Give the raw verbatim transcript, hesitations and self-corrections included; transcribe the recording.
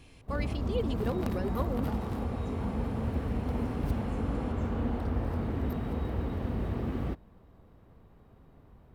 Or if he did, he would only run home.